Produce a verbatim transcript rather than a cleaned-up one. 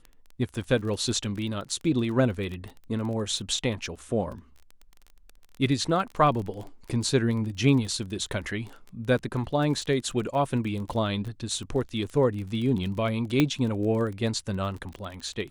if the federal system be not speedily renovated in a more substantial form. It is not probable, considering the genius of this country, that the complying states would often be inclined to support the authority of the Union by engaging in a war against the non-complying state.